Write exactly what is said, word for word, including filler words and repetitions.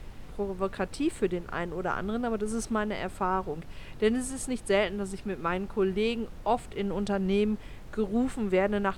provokativ für den einen oder anderen, aber das ist meine Erfahrung. Denn es ist nicht selten, dass ich mit meinen Kollegen oft in Unternehmen gerufen werde nach